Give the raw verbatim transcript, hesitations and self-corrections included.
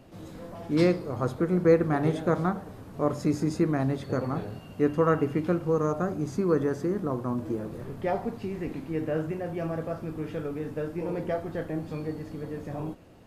ये hospital bed manage करना और सीसीसी मैनेज करना ये थोड़ा डिफ़िकल्ट हो रहा था, इसी वजह से लॉकडाउन किया गया। तो क्या कुछ चीज़ है, क्योंकि ये दस दिन अभी हमारे पास में क्रूशल हो गए, इस दस दिनों में क्या कुछ अटेम्प्ट्स होंगे जिसकी वजह से हम